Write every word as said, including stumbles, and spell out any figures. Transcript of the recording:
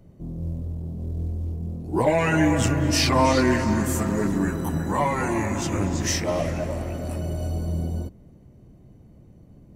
Rise and shine, Frederick, rise and shine.